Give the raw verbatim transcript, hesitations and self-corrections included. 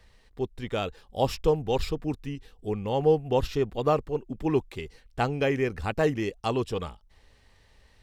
পত্রিকার অষ্টম বর্ষপূর্তি ও নবম বর্ষে পদার্পণ উপলক্ষে টাঙ্গাইলের ঘাটাইলে আলোচনা